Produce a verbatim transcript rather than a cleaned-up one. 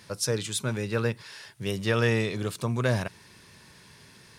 Když už jsme věděli, věděli, kdo v tom bude hrát.